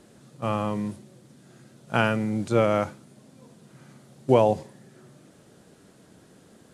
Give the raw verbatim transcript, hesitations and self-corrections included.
Um, and, uh, well,